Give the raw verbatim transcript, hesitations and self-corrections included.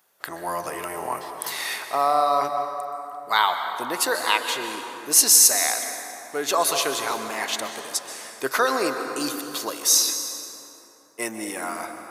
world that you don't even want. Uh, wow, the Knicks are actually, this is sad, but it also shows you how mashed up it is. They're currently in eighth place in the, uh,